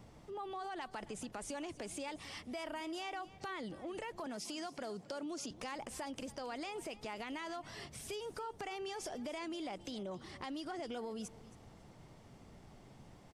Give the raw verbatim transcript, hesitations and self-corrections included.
modo la participación especial de Raniero Palm, un reconocido productor musical san cristobalense que ha ganado cinco premios Grammy Latino. Amigos de Globovisión.